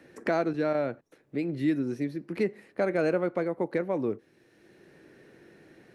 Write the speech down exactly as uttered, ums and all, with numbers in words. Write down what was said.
caros já vendidos, assim, porque, cara, a galera vai pagar qualquer valor.